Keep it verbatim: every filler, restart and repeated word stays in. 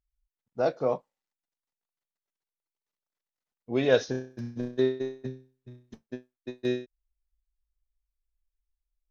D'accord. Oui, ah, c'est des-